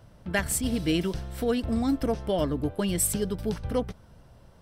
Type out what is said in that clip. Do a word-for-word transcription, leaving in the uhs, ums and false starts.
Darcy Ribeiro foi um antropólogo conhecido por propor